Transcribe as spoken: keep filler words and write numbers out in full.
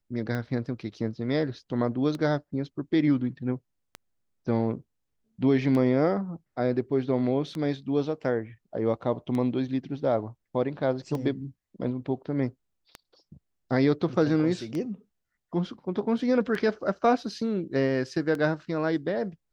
minha garrafinha tem o quê? quinhentos mililitros? Tomar duas garrafinhas por período, entendeu? Então, duas de manhã, aí depois do almoço, mais duas à tarde. Aí eu acabo tomando dois litros d'água. Fora em casa, que eu Sim. bebo mais um pouco também. Aí eu tô E tá fazendo isso. conseguindo? Cons- Tô conseguindo, porque é, é fácil assim. é, você vê a garrafinha lá e bebe.